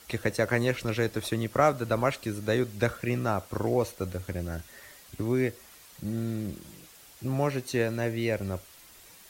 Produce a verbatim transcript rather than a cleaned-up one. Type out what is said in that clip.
Хотя, конечно же, это все неправда. Домашки задают до хрена, просто до хрена. И вы м- можете, наверное,